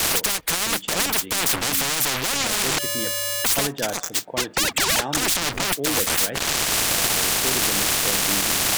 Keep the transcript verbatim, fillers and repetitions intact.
Apologize for the quality. The sound is always great.